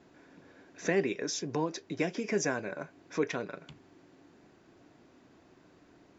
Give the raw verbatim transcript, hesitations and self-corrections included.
Thaddeus bought Yakikazana for Channa.